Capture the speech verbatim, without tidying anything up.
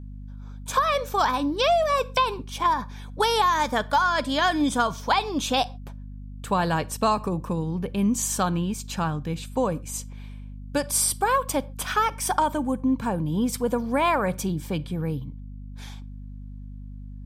Time for a new adventure. We are the Guardians of Friendship, Twilight Sparkle called in Sunny's childish voice. But Sprout attacks other wooden ponies with a rarity figurine.